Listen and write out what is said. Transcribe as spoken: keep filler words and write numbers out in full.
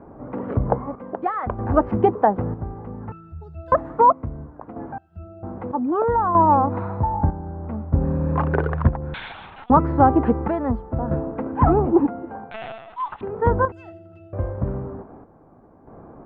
야, 누가 죽겠다. 어딨어? 아, 몰라. 정확수하기 백 배는 쉽다. 응.